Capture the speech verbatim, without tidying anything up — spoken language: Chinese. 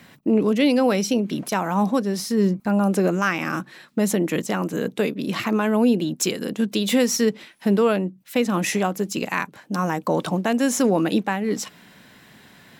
嗯，我觉得你跟微信比较，然后或者是刚刚这个 Line 啊 Messenger 这样子的对比还蛮容易理解的，就的确是很多人非常需要这几个 App 然后来沟通，但这是我们一般日常